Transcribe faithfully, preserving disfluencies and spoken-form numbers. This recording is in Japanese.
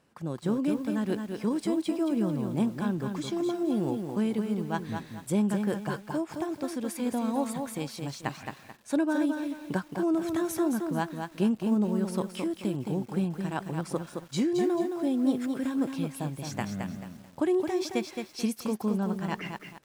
の上限となる標準授業料の年間ろくじゅうまんえんを超える分は全額学校負担とする制度案を作成しました。その場合、学校の負担総額は現行のおよそ きゅうてんごおくえんからおよそじゅうななおくえんに膨らむ計算でした。これに対して私立高校側から